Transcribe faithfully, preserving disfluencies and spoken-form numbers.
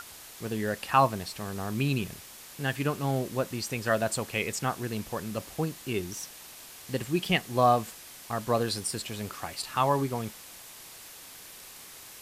whether you're a Calvinist or an Arminian. Now, if you don't know what these things are, that's okay. It's not really important. The point is that if we can't love our brothers and sisters in Christ, how are we going